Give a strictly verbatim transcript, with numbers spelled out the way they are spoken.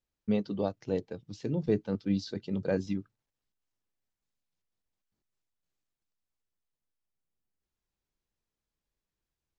do atleta. Você não vê tanto isso aqui no Brasil.